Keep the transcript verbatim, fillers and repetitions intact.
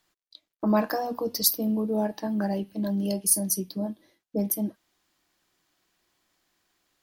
Hamarkadako testuinguru hartan garaipen handiak izan zituen beltzen aurkako borrokan.